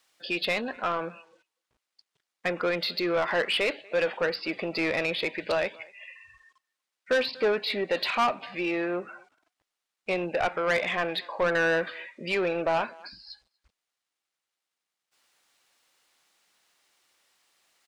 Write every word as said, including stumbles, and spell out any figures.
keychain. Um, I'm going to do a heart shape, but of course you can do any shape you'd like. First, go to the top view in the upper right hand corner viewing box.